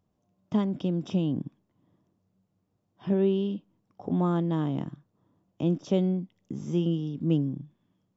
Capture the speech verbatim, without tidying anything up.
Tan Kim Ching, Hri Kumar Nair and Chen Zhiming